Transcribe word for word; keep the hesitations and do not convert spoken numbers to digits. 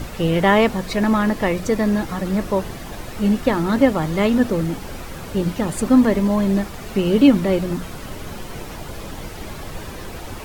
കേടായ ഭക്ഷണമാണ് കഴിച്ചതെന്ന് അറിഞ്ഞപ്പോൾ എനിക്ക് ആകെ വല്ലായ്മ തോന്നി. എനിക്ക് അസുഖം വരുമോ എന്ന് പേടിയുണ്ടായിരുന്നു.